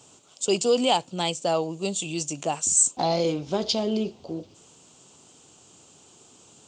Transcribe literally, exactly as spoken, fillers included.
So it's only at night that we're going to use the gas. I virtually cook